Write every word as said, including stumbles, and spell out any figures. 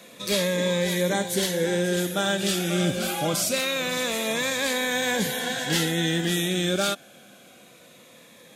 غیرت منی حسین میمیرم